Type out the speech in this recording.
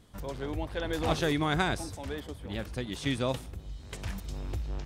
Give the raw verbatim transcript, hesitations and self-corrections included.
Bon, je vais vous montrer la maison. I'll show you my house. You have to take your shoes off.